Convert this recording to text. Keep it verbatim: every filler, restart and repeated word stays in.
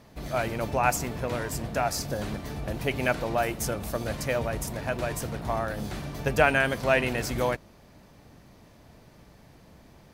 Uh, you know, blasting pillars and dust and, and picking up the lights of, from the taillights and the headlights of the car, and the dynamic lighting as you go in.